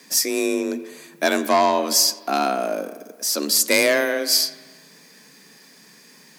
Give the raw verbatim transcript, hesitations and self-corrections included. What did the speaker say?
scene that involves uh, some stairs